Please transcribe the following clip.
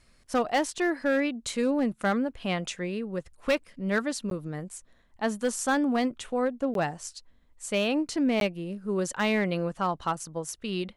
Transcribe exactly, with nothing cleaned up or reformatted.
So Esther hurried to and from the pantry with quick, nervous movements as the sun went toward the west, saying to Maggie, who was ironing with all possible speed,